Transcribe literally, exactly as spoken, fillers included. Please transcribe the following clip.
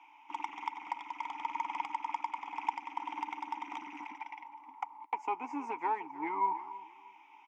So this is a very new